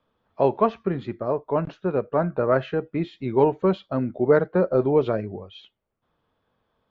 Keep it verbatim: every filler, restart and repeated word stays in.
El cos principal consta de planta baixa, pis i golfes amb coberta a dues aigües.